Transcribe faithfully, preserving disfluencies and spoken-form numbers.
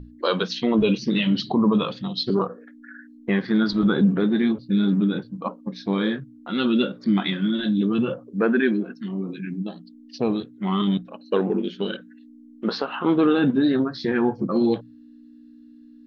بس في مدرسين يعني مش كله بدأ في نفس الوقت. يعني في ناس بدأت بدري وفي ناس بدأت متأخر شوية. أنا بدأت مع يعني أنا اللي بدأ بدري بدأت مع بدري، اللي بدأت متأخر بدأت معاه متأخر برضه شوية. بس الحمد لله الدنيا ماشية. هو في الأول